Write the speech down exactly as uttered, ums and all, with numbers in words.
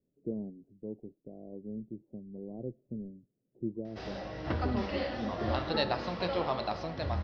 Storm's vocal style ranges from melodic singing to rapping. 아까 저기 어, 아 근데 낙성 때 쪽 가면 낙성 때 막